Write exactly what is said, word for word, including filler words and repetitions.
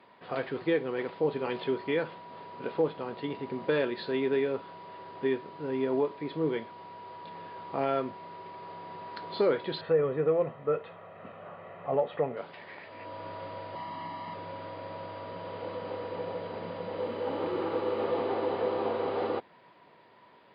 five tooth gear. I'm going to make a forty-nine tooth gear. But at forty-nine teeth you can barely see the uh, the, the uh, workpiece moving. Um, so it's just the same as the other one, but a lot stronger.